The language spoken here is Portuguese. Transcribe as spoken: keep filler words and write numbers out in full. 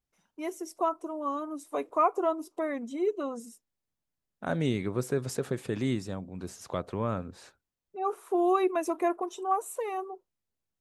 E esses quatro anos, foi quatro anos perdidos? Amiga, você, você foi feliz em algum desses quatro anos? Eu fui, mas eu quero continuar sendo.